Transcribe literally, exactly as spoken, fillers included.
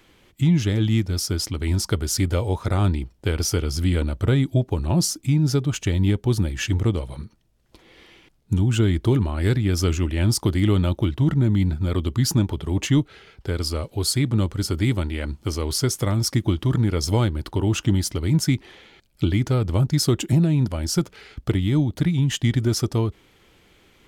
in želji, da se slovenska beseda ohrani ter se razvija naprej v ponos in zadoščenje poznejšim rodovom. Nužej Tolmajer je za življenjsko delo na kulturnem in narodopisnem področju ter za osebno prizadevanje za vsestranski kulturni razvoj med koroškimi Slovenci leta dva tisoč enaindvajset prejel triinštirideseto